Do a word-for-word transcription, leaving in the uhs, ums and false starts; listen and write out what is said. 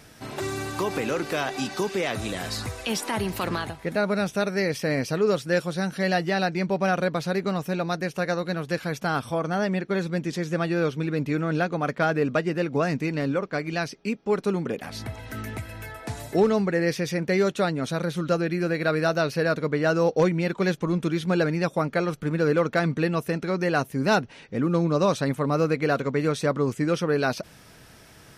COPE Lorca y COPE Águilas. Estar informado. ¿Qué tal? Buenas tardes. Eh, saludos de José Ángel Ayala. Tiempo para repasar y conocer lo más destacado que nos deja esta jornada de miércoles veintiséis de mayo de dos mil veintiuno en la comarca del Valle del Guadentín, en Lorca, Águilas y Puerto Lumbreras. Un hombre de sesenta y ocho años ha resultado herido de gravedad al ser atropellado hoy miércoles por un turismo en la avenida Juan Carlos primero de Lorca, en pleno centro de la ciudad. El ciento doce ha informado de que el atropello se ha producido sobre las